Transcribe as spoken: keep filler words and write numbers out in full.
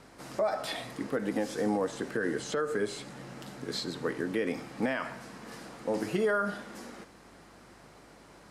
But if you put it against a more superior surface, this is what you're getting. Now, over here,